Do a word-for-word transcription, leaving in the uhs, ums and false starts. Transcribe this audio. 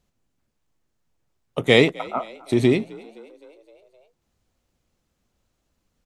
Ok, ajá, sí, sí.